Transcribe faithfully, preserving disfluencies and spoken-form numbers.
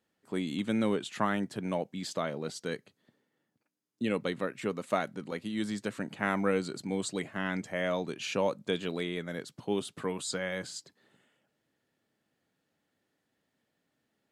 even though it's trying to not be stylistic, you know, by virtue of the fact that, like, it uses different cameras, it's mostly handheld, it's shot digitally, and then it's post-processed.